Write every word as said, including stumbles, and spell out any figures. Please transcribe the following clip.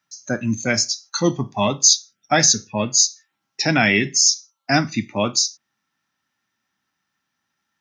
that infest copepods, isopods, tanaids, amphipods,